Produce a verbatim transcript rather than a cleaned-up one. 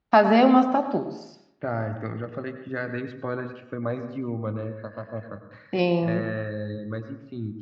Fazer umas tatus. Tá, então já falei que já dei spoiler de que foi mais de uma, né? Sim. É, mas enfim.